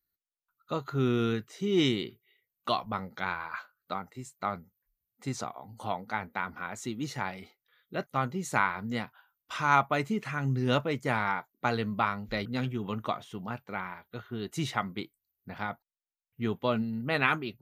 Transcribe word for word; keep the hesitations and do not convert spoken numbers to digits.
ก็คือที่เกาะบังกาตอนที่ ตอนที่ สอง ของการตามหาศรีวิชัย และตอนที่ สาม เนี่ยพาไปที่ทางเหนือไปจากปาเลมบัง แต่ยังอยู่บนเกาะสุมาตรา ก็คือที่ชัมบินะครับ อยู่บนแม่น้ำอีก